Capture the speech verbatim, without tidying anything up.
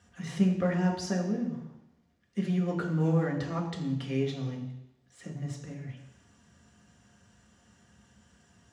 I think perhaps I will, if you will come over and talk to me occasionally, said Miss Barry.